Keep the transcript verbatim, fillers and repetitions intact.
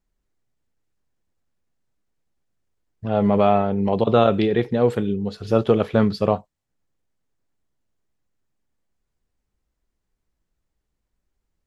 آه، ما بقى الموضوع ده بيقرفني قوي في المسلسلات والافلام بصراحه.